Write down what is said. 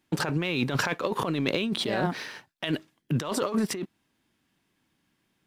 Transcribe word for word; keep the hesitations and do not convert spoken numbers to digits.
gaat mee, dan ga ik ook gewoon in mijn eentje. Ja. En dat is ook de tip.